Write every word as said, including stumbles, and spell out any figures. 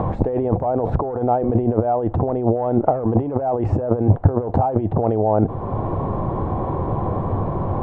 Stadium final score tonight: Medina Valley twenty-one, or Medina Valley seven, Kerrville Tybee twenty-one.